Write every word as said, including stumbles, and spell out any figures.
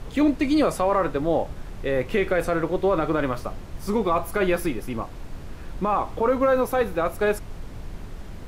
基本的には触られても、えー、警戒されることはなくなりました。すごく扱いやすいです今。まあこれぐらいのサイズで扱いやす